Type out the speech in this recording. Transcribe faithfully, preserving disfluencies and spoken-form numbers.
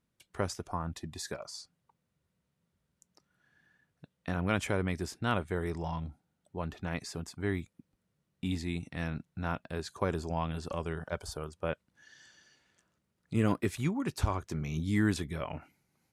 pressed upon to discuss. And I'm going to try to make this not a very long one tonight, so it's very easy and not as quite as long as other episodes. But, you know, if you were to talk to me years ago